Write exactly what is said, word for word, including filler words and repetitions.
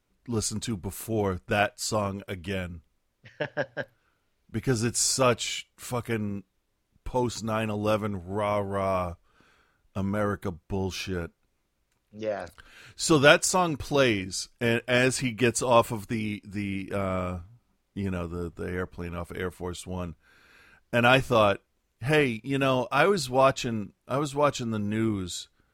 listen to before that song again. Because it's such fucking post nine eleven rah-rah America bullshit. Yeah. So that song plays, and as he gets off of the, the uh, you know, the, the airplane off Air Force One, and I thought, hey, you know, I was watching, I was watching the news